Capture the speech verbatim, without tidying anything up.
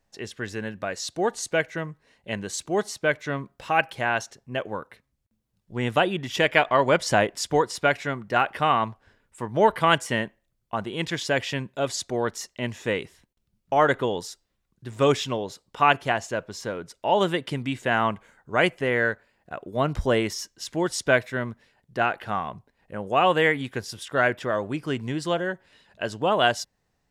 is presented by Sports Spectrum and the Sports Spectrum Podcast Network. We invite you to check out our website, sports spectrum dot com, for more content on the intersection of sports and faith. Articles, devotionals, podcast episodes, all of it can be found right there at one place, sports spectrum dot com. And while there, you can subscribe to our weekly newsletter, as well as